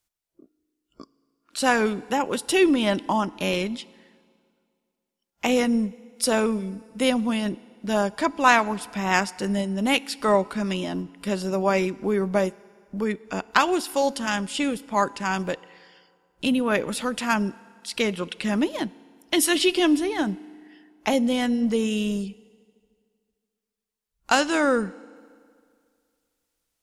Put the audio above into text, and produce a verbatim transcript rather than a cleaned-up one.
So that was two men on edge. And so then when the couple hours passed, and then the next girl come in because of the way we were both, we, uh, I was full-time, she was part-time, but anyway, it was her time scheduled to come in. And so she comes in. And then the other